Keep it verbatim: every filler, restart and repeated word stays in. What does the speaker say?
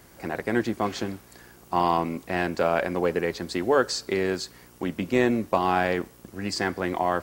kinetic energy function. Um, and, uh, and the way that H M C works is we begin by resampling our